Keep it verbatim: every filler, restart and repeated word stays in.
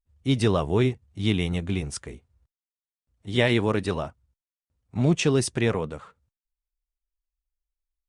и деловой Елене Глинской. Я его родила. Мучилась при родах.